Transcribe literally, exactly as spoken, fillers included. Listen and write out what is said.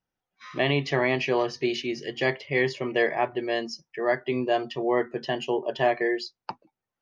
Many tarantula species eject hairs from their abdomens, directing them toward potential attackers.